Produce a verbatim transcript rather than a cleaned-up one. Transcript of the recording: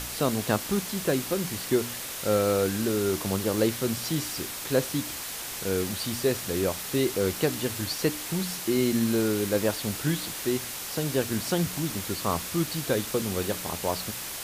C'est donc un petit iPhone puisque euh, le comment dire l'iPhone six classique euh, ou six S d'ailleurs fait euh, quatre virgule sept pouces et le, la version Plus fait cinq virgule cinq pouces, donc ce sera un petit iPhone on va dire par rapport à ce qu'on